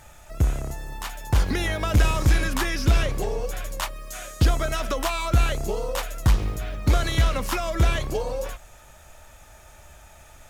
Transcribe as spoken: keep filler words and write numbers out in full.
Me and my dogs in this bitch like whoa. Jumping off the wall like whoa. Money on the floor like whoa.